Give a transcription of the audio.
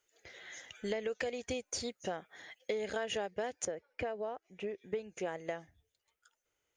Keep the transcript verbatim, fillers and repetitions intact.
La localité type est Rajabat, Kawa du Bengale.